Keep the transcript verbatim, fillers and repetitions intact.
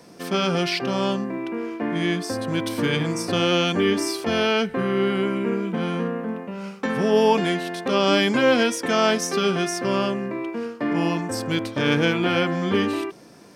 Verstand ist mit Finsternis verhüllet, wo nicht deines Geistes Hand uns mit hellem Licht